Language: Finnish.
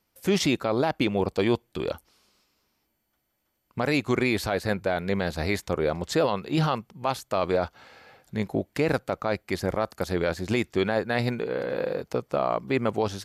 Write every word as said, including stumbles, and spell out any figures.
fysiikan läpimurtojuttuja. Marie Curie sai sentään nimensä historiaan, mutta siellä on ihan vastaavia niin kuin kertakaikkisen ratkaisevia, siis liittyy näihin, näihin äh, tota, viime vuosina